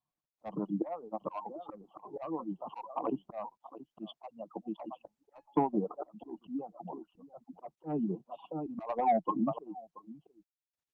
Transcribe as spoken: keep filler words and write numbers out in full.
La realidad del trabajo que se ha desarrollado desde la fortaleza de España como país candidato, de Andalucía como región candidata y de Málaga como provincia